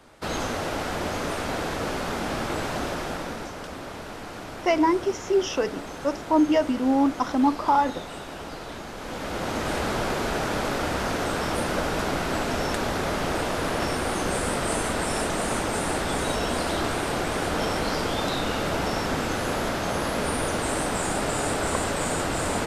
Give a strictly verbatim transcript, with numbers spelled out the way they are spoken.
فعلا که سیر شدی. لطف کن بیا بیرون، آخه ما کار داریم.